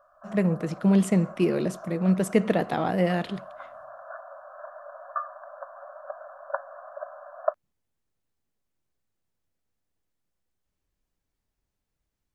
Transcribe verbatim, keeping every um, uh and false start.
preguntas y como el sentido de las preguntas que trataba de darle.